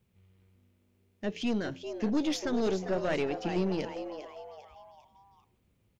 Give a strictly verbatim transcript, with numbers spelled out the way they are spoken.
Афина, ты будешь со мной разговаривать или нет?